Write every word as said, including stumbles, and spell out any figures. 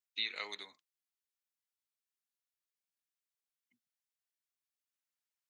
كتير أوي دول.